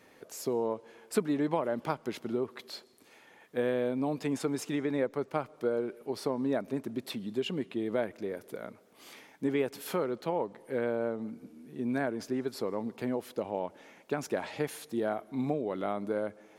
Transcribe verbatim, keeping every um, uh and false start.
så, så blir det ju bara en pappersprodukt. Eh, någonting som vi skriver ner på ett papper och som egentligen inte betyder så mycket i verkligheten. Ni vet, företag eh, i näringslivet så, de kan ju ofta ha ganska häftiga, målande